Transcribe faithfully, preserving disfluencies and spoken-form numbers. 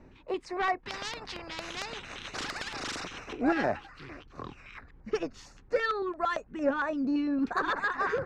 It's right behind you, Neely. Where? It's still right behind you.